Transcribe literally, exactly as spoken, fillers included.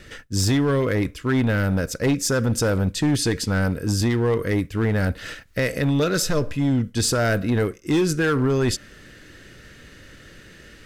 zero eight three nine. That's eight seven seven, two six nine, zero eight three nine. And, and let us help you decide, you know, is there really